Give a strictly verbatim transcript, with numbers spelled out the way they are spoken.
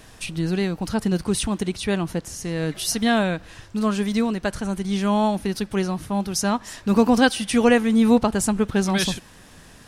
Je suis désolée, au contraire, t'es notre caution intellectuelle en fait. C'est, euh, tu sais bien, euh, nous dans le jeu vidéo, on n'est pas très intelligents, on fait des trucs pour les enfants, tout ça. Donc au contraire, tu, tu relèves le niveau par ta simple présence. Je,